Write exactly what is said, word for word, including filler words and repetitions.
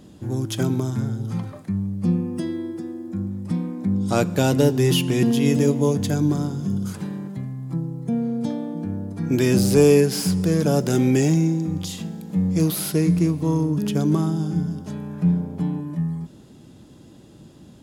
Vou te amar. A cada despedida eu vou te amar. Desesperadamente eu sei que vou te amar.